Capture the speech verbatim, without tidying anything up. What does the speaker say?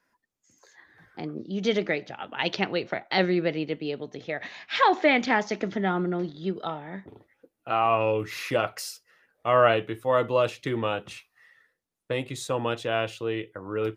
And you did a great job. I can't wait for everybody to be able to hear how fantastic and phenomenal you are. Oh, shucks. All right. Before I blush too much, thank you so much, Ashley. I really